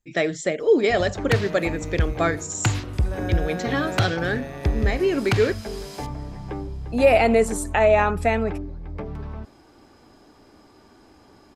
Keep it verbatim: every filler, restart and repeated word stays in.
they said, oh yeah, let's put everybody that's been on boats in a winter house. I don't know. Maybe it'll be good. Yeah, and there's a, a um, family